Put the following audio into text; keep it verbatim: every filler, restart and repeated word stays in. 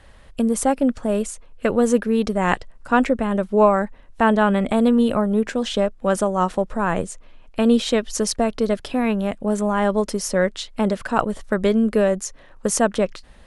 In the second place, it was agreed that contraband of war found on an enemy or neutral ship was a lawful prize. Any ship suspected of carrying it was liable to search, and if caught with forbidden goods, was subject